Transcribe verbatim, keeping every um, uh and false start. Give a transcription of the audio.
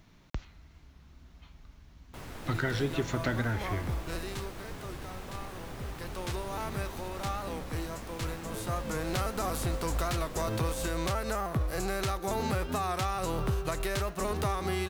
Покажите фотографию. Sin tocarla cuatro semanas, en el agua aún me he parado, la quiero pronto a mí.